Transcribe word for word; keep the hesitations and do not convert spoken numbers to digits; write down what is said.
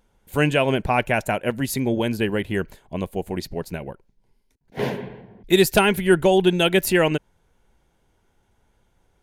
Fringe Element podcast out every single Wednesday right here on the four forty Sports Network. It is time for your Golden Nuggets here on the